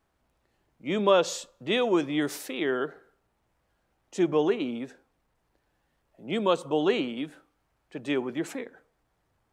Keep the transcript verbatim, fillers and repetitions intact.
You must deal with your fear to believe, and you must believe to deal with your fear.